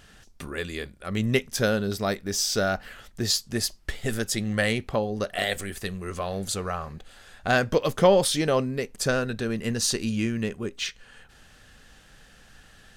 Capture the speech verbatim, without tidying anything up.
brilliant. I mean, Nick Turner's like this uh, this this pivoting maypole that everything revolves around. Uh, but of course, you know, Nick Turner doing Inner City Unit, which